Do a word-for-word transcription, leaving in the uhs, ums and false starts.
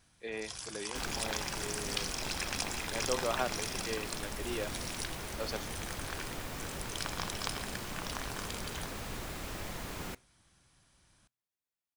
eh, pues le dije como de que me tengo que bajar, le dije que la quería, o sea,